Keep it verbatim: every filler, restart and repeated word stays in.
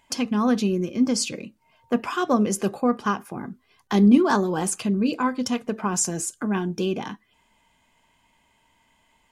technology in the industry. The problem is the core platform. A new L O S can re-architect the process around data.